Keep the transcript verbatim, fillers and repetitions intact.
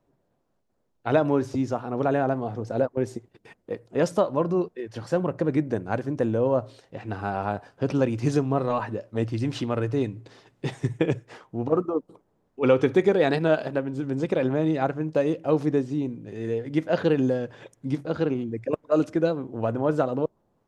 علاء مرسي، صح، انا بقول عليه علاء محروس، علاء مرسي. يا اسطى برضه شخصيه مركبه جدا، عارف انت اللي هو احنا ه- ه- هتلر يتهزم مره واحده ما يتهزمش مرتين. وبرضه ولو تفتكر يعني احنا احنا بنز- بنذاكر الماني، عارف انت ايه او في دازين، جه في اخر ال... جه في اخر الكلام خالص كده، وبعد ما وزع الادوار.